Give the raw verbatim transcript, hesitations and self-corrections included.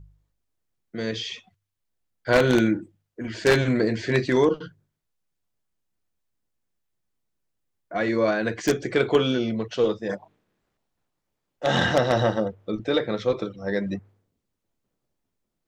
ماشي. هل الفيلم انفينيتي وور؟ ايوه انا كسبت كده كل الماتشات يعني. قلت لك انا شاطر في الحاجات دي.